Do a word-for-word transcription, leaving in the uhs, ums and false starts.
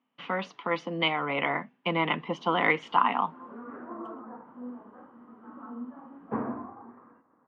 first-person narrator in an epistolary style.